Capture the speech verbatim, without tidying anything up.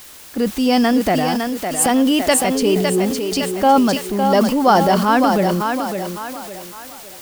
ಕೃತಿಯ ನಂತರ ಸಂಗೀತ ಕಚೇರಿಯು ಚಿಕ್ಕ ಮತ್ತು ಲಘುವಾದ ಹಾಡುಗಳ